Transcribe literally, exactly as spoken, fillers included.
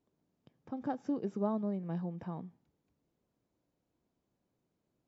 Tonkatsu is well known in my hometown